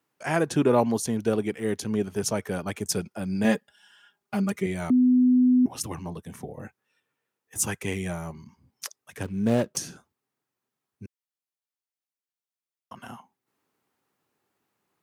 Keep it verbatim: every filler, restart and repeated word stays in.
attitude that almost seems delegate air to me, that there's like a like it's a, a net and like a um, what's the word I'm looking for? It's like a um like a net. Oh no.